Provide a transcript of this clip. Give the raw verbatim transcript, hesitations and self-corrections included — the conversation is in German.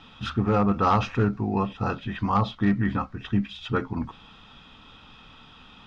das Gewerbe darstellt, beurteilt sich maßgeblich nach Betriebszweck und